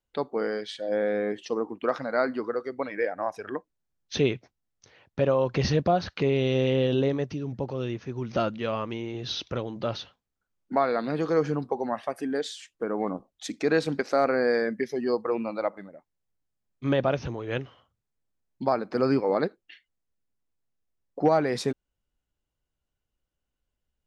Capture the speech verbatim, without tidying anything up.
Pues eh, sobre cultura general yo creo que es buena idea, ¿no? Hacerlo. Sí, pero que sepas que le he metido un poco de dificultad yo a mis preguntas. Vale, la mía yo creo que son un poco más fáciles, pero bueno, si quieres empezar, eh, empiezo yo preguntando la primera. Me parece muy bien. Vale, te lo digo, ¿vale? ¿Cuál es el